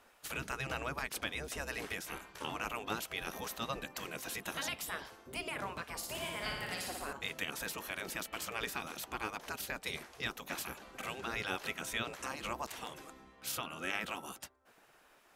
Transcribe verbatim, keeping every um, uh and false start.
Disfruta de una nueva experiencia de limpieza. Ahora Rumba aspira justo donde tú necesitas. Alexa, dile a Rumba que aspire delante del sofá. Y te hace sugerencias personalizadas para adaptarse a ti y a tu casa. Rumba y la aplicación iRobot Home. Solo de iRobot.